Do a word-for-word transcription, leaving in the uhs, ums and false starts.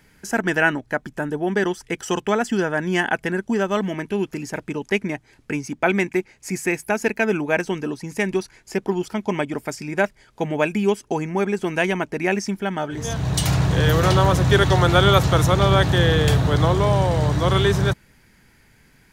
César Medrano, capitán de bomberos, exhortó a la ciudadanía a tener cuidado al momento de utilizar pirotecnia, principalmente si se está cerca de lugares donde los incendios se produzcan con mayor facilidad, como baldíos o inmuebles donde haya materiales inflamables. Eh, bueno, nada más aquí recomendarle a las personas, ¿verdad?, que pues no lo no realicen